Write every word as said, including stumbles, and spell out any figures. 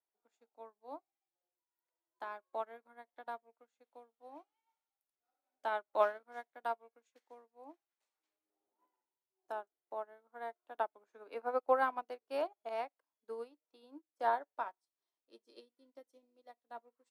Crochet করব, তারপরের ঘরে একটা ডাবল ক্রোশে করব, তারপরের ঘরে একটা ডাবল ক্রোশে করব, তারপরের ঘরে একটা ডাবল ক্রোশে করব। এভাবে করে আমাদেরকে এক দুই তিন চার পাঁচ এই যে এই তিনটা চেইন মিলে একটা ডাবল ক্রোশে